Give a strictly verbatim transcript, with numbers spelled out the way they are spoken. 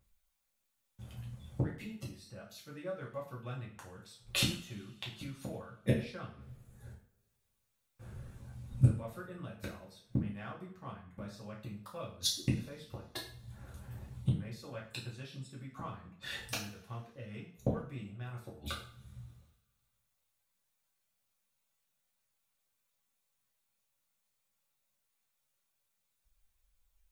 Repeat these steps for the other buffer blending ports Q two to Q four as shown. The buffer inlet valves may now be primed by selecting Close in the faceplate. You may select the positions to be primed in the pump A or B manifold.